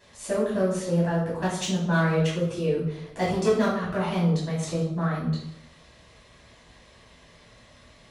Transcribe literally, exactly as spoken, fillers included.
so closely about the question of marriage with you that he did not apprehend my state of mind.